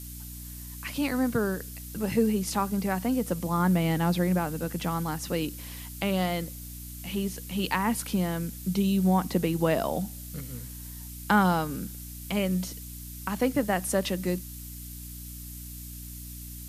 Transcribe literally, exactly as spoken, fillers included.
I can't remember who he's talking to. I think it's a blind man. I was reading about it in the book of John last week. And he's he asked him, do you want to be well? Mm-hmm. Um, and I think that that's such a good